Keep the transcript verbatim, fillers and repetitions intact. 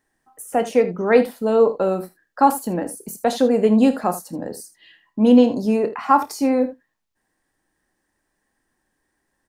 such a great flow of customers, especially the new customers, meaning you have to